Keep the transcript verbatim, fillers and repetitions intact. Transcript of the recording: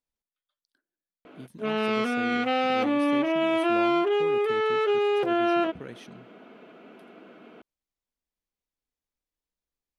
Even after the sale, the rail station was long co-located with the television operation.